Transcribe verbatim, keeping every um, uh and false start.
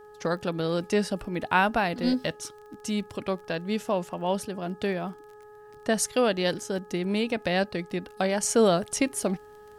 struggler med, det er så på mit arbejde, mm. at de produkter, at vi får fra vores leverandører, der skriver de altid, at det er mega bæredygtigt, og jeg sidder tit som